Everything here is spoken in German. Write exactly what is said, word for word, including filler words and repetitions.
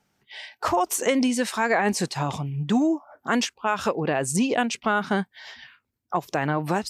kurz in diese Frage einzutauchen. Du Ansprache oder Sie Ansprache auf deiner Web